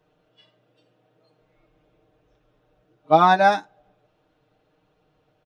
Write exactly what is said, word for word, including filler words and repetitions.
قال